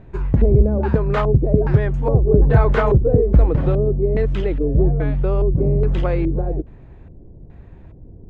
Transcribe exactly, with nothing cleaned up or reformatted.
Hanging out with them long K's, man, fuck what y'all gon' say. I'm a thug ass nigga with some thug ass ways. I